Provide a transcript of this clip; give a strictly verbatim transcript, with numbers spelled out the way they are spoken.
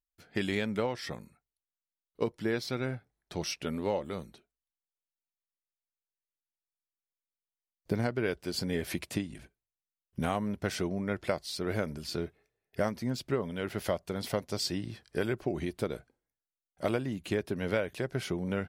Helene Larsson. Uppläsare Torsten Wahlund. Den här berättelsen är fiktiv. Namn, personer, platser och händelser är antingen sprungna ur författarens fantasi eller påhittade. Alla likheter med verkliga personer